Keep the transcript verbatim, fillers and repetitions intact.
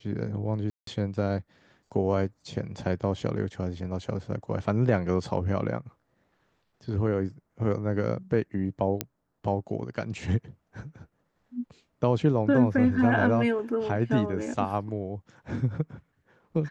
记得，我忘记现在国外前才到小琉球还是先到小琉球在国外，反正两个都超漂亮，就是会有会有那个被鱼包包裹的感觉。当我去龙洞的时候，很像来到海底的沙漠。